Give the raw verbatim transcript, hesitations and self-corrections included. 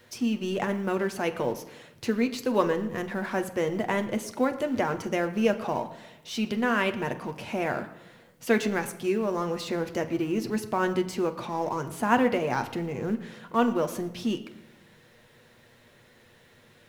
T V, and motorcycles to reach the woman and her husband and escort them down to their vehicle. She denied medical care. Search and rescue, along with sheriff deputies, responded to a call on Saturday afternoon on Wilson Peak.